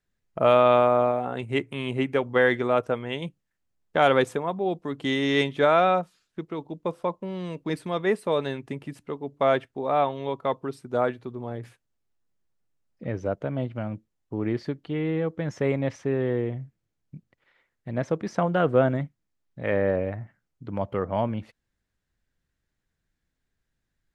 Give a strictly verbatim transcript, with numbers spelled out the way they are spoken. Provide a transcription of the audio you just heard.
ah, em, He- em Heidelberg lá também. Cara, vai ser uma boa, porque a gente já se preocupa só com, com isso uma vez só, né? Não tem que se preocupar, tipo, ah, um local por cidade e tudo mais. Exatamente, mano. Por isso que eu pensei nesse, é nessa opção da van, né? É, do motorhome,